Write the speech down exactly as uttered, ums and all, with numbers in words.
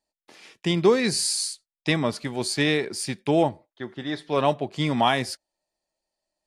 Tem dois temas que você citou que eu queria explorar um pouquinho mais.